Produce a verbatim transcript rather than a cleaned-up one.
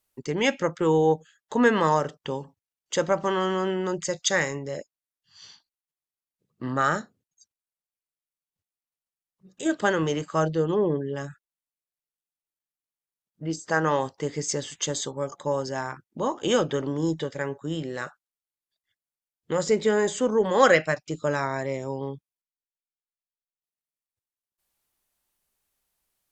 Il mio è proprio come morto, cioè proprio non, non- non si accende. Ma io poi non mi ricordo nulla di stanotte che sia successo qualcosa. Boh, io ho dormito tranquilla, non ho sentito nessun rumore particolare. o-